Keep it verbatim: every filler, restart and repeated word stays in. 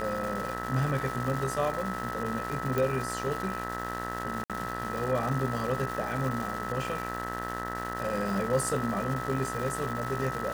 مهما كانت المادة صعبة، انت لو نقيت مدرس شاطر اللي هو عنده مهارات التعامل مع البشر، آه، هيوصل المعلومة بكل سلاسة، والمادة دي هتبقى